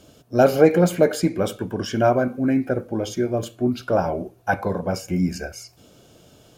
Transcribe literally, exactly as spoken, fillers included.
Les regles flexibles proporcionaven una interpolació dels punts clau a corbes llises.